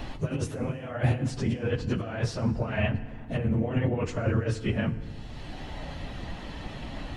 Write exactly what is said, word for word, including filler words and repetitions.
Let us then lay our heads together to devise some plan, and in the morning we'll try to rescue him.